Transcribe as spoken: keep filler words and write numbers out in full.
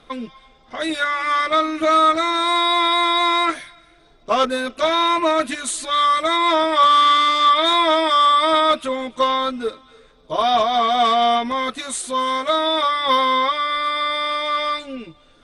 حي على الفلاح قد قامت الصلاة قد قامت الصلاة